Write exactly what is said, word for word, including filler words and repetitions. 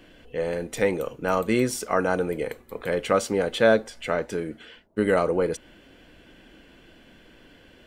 and Tango. Now these are not in the game, okay? Trust me, I checked, tried to figure out a way to